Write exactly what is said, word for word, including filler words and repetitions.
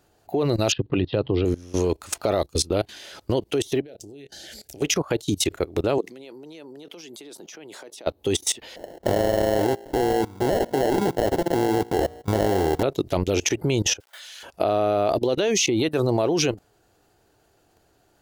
Коны наши полетят уже в, в Каракас, да. Ну, то есть, ребят, вы, вы что хотите, как бы, да? Вот мне, мне, мне тоже интересно, что они хотят. То есть, да, там даже чуть меньше. Обладающие ядерным оружием